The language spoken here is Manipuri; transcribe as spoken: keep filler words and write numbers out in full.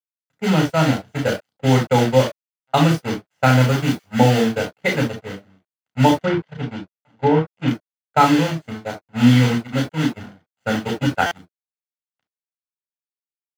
ꯁꯤ ꯃꯁꯥꯟꯅ ꯑꯁꯤꯗ ꯁ꯭ꯀꯣꯔ ꯇꯧꯕ ꯑꯃꯁꯨꯡ ꯁꯥꯟꯅꯕꯒꯤ ꯃꯑꯣꯡꯗ ꯈꯦꯠꯅꯕ ꯀꯌꯥ ꯂꯩ꯫ ꯃꯈꯣꯏ ꯈꯔꯗꯤ ꯒꯣꯜꯐꯀꯤ ꯀꯥꯡꯂꯣꯟꯁꯤꯡꯗ ꯅꯤꯌꯣꯝꯒꯤ ꯃꯇꯨꯡ ꯏꯟꯅ ꯁꯟꯗꯣꯛꯅ ꯇꯥꯛꯏ꯫